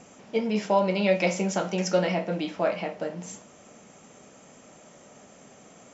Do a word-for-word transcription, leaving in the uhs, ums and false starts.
in before meaning you're guessing something's gonna happen before it happens